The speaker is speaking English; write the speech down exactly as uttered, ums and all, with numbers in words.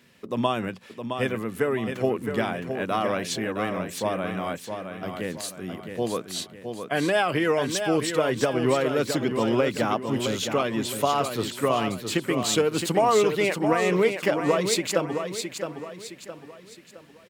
At the moment, at the moment, head of a very important a very game important at R A C Arena on Friday night Friday against the against Bullets. The Bullets. And now here on Sports Day W A, let's look at the Leg Up, which is Australia's fastest growing tipping service. Tomorrow we're looking at Randwick, race six number.